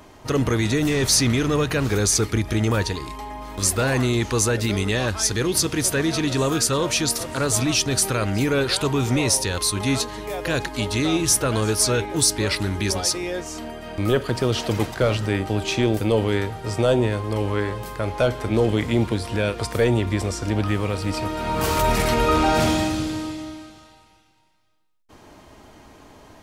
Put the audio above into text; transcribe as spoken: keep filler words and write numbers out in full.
Утром проведения Всемирного конгресса предпринимателей. В здании позади меня соберутся представители деловых сообществ различных стран мира, чтобы вместе обсудить, как идеи становятся успешным бизнесом. Мне бы хотелось, чтобы каждый получил новые знания, новые контакты, новый импульс для построения бизнеса, либо для его развития.